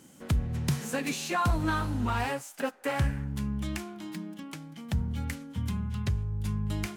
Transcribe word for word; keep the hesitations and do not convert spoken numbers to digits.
завещал нам маэстро Т.